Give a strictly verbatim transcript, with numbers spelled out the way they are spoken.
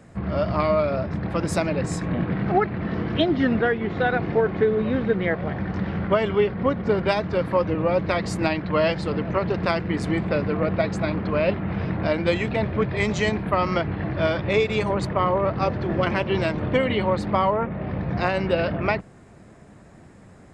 uh, are uh, for the semirless. What engines are you set up for to use in the airplane? Well, we've put uh, that uh, for the Rotax nine twelve, so the prototype is with uh, the Rotax nine twelve, and uh, you can put engine from uh, eighty horsepower up to one hundred thirty horsepower, and uh, max